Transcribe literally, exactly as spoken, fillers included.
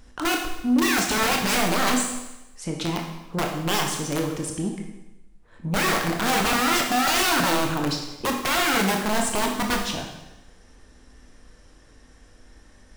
"Up, Master at my last," said Jack, who at last was able to speak. "Now and I will let my own punished if I am the first like the butcher."